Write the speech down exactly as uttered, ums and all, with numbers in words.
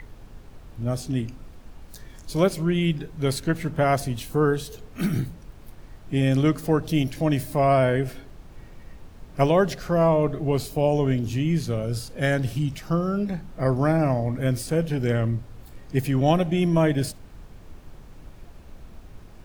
And that's neat. So let's read the scripture passage first. In Luke fourteen twenty-five, a large crowd was following Jesus, and he turned around and said to them, "If you want to be my disciples,